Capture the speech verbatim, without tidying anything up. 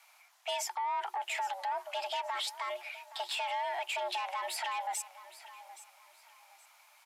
Биз оор учурду бирге баштан кечирүү үчүн жардам сурайбыз.